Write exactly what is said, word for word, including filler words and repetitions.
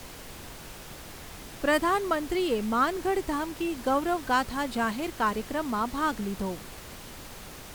પ્રધાનમંત્રીએ માનગઢધામ કી ગૌરવ ગાથા જાહેર કાર્યક્રમમાં ભાગ લીધો